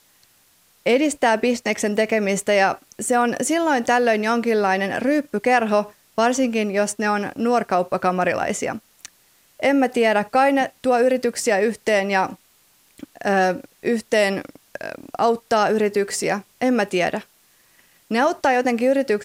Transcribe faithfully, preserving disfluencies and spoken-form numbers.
edistää bisneksen tekemistä ja se on silloin tällöin jonkinlainen ryyppykerho, varsinkin jos ne on nuorkauppakamarilaisia. En mä tiedä, kai ne tuo yrityksiä yhteen ja ö, yhteen ö, auttaa yrityksiä, en mä tiedä. Ne auttaa jotenkin yrityksiä